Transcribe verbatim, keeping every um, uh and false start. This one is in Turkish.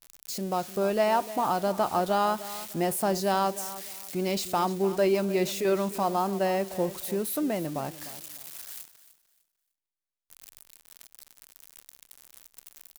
Şimdi bak böyle yapma, arada ara, mesaj at, Güneş ben buradayım, yaşıyorum falan de, korkutuyorsun beni bak.